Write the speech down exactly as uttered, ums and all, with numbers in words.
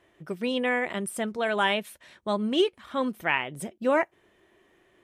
greener and simpler life? Well, meet Home Threads, your